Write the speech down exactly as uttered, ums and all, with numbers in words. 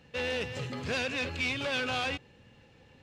घर की लड़ाई